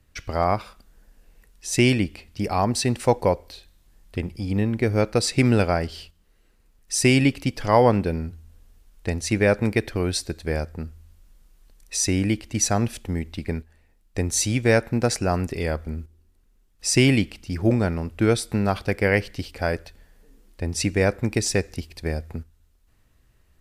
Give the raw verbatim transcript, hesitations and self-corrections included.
sprach: Selig, die arm sind vor Gott, denn ihnen gehört das Himmelreich. Selig die Trauernden, denn sie werden getröstet werden. Selig die Sanftmütigen, denn sie werden das Land erben. Selig die hungern und dürsten nach der Gerechtigkeit, denn sie werden gesättigt werden.